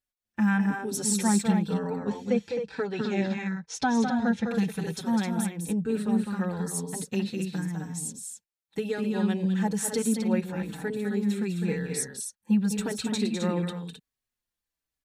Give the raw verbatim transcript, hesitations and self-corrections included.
Anne was a striking girl with thick, curly hair, styled perfectly for the times in bouffant curls and eighties bangs. The young woman had a steady boyfriend for nearly three years. He was twenty-two-year-old.